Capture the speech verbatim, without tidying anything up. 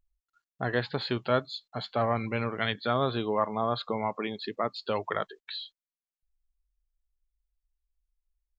Aquestes ciutats estaven ben organitzades i governades com a principats teocràtics.